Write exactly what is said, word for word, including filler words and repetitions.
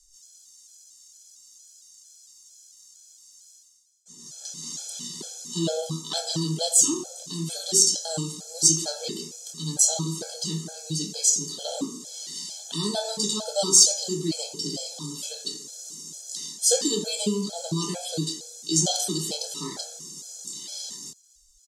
Hallo und herzlich dazu, ein Playlist um, Musikfabrik, an ensemble for contemporary music based in Cologne. And I want to talk about circular breathing today on the flute. Circular breathing on the modern flute is not for the faint of heart.